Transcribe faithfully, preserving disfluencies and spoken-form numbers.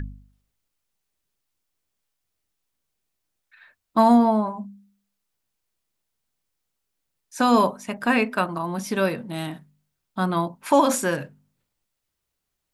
おー、そう、世界観が面白いよね。あの、フォース、